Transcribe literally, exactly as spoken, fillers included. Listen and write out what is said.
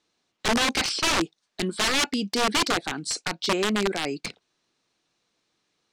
Yno gellir, yn fab i David Evans a Jane ei wraig.